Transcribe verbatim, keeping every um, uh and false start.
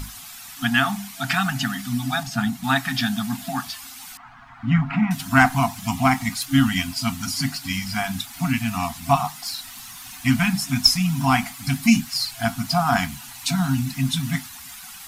But now, a commentary from the website Black Agenda Report. You can't wrap up the Black experience of the sixties and put it in a box. Events that seemed like defeats at the time turned into victories.